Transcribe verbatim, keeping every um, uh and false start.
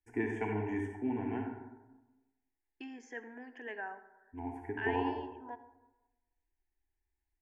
Que eles chamam de escuna, né? Isso, é muito legal. Nossa, que top. Aí,